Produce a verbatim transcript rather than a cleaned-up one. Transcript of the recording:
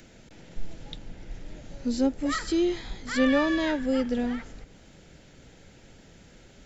запусти зеленая выдра